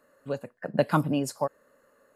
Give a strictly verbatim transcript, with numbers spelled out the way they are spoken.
with the, the company's core.